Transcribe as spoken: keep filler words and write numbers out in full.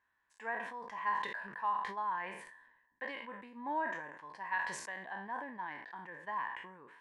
Dreadful to have to concoct lies, but it would be more dreadful to have to spend another night under that roof.